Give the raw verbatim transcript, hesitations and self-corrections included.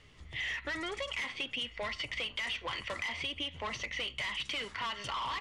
Removing S C P four sixty-eight dash one from S C P four sixty-eight dash two causes all